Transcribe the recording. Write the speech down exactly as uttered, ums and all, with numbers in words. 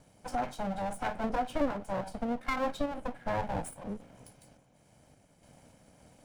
changes have been detrimental to the ecology of the Kura Basin.